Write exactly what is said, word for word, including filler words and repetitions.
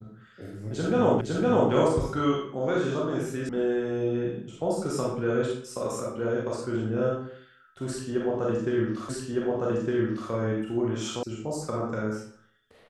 J'aime bien l'ambi- j'aime bien l'ambiance parce que, en vrai, j'ai jamais essayé, mais je pense que ça me plairait, ça, ça me plairait parce que j'aime bien tout ce qui est mentalité ultra, tout ce qui est mentalité ultra et tout, les chants, je pense que ça m'intéresse.